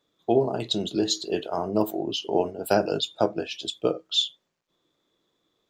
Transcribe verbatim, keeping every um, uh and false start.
All items listed are novels or novellas published as books.